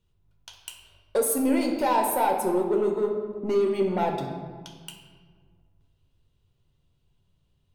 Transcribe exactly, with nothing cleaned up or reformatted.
Osimiri nke asaa toro ogologo na-eri mmadụ.